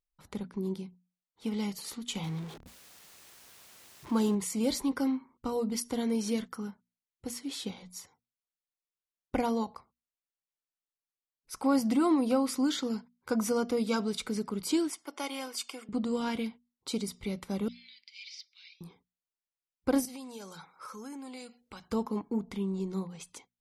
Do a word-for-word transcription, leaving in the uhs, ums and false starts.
автора книги являются случайными. Моим сверстникам по обе стороны зеркала посвящается. Пролог. Сквозь дрему я услышала, как золотое яблочко закрутилось по тарелочке в будуаре через приотворенную дверь спальни. Прозвенело, хлынули потоком утренние новости.